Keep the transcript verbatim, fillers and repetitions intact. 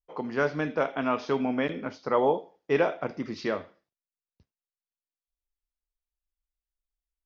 com ja esmenta en el seu moment Estrabó, era artificial.